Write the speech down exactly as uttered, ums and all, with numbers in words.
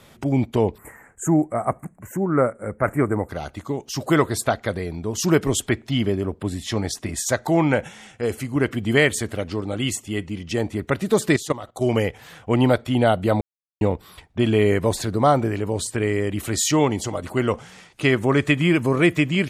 punto su, sul Partito Democratico, su quello che sta accadendo, sulle prospettive dell'opposizione stessa, con eh, figure più diverse tra giornalisti e dirigenti del partito stesso, ma come ogni mattina abbiamo delle vostre domande, delle vostre riflessioni, insomma di quello che volete dire, vorrete dirci